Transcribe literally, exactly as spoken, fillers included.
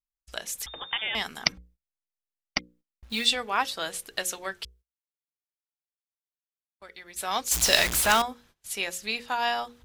list. Rely on them. Use your watch list as a work. Import your results to Excel, C S V file,